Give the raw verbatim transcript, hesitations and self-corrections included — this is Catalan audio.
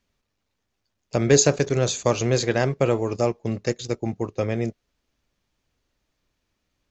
També s'ha fet un esforç més gran per abordar el context de comportament internacional.